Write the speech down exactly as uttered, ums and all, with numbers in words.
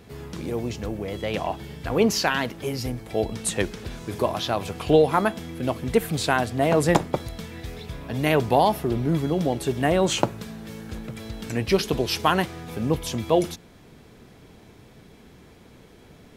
but you always know where they are. Now inside is important too. We've got ourselves a claw hammer for knocking different sized nails in, a nail bar for removing unwanted nails, an adjustable spanner for nuts and bolts,